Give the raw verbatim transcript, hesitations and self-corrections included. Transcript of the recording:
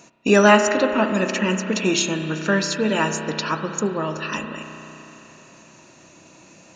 The Alaska Department of Transportation refers to it as the Top of the World Highway.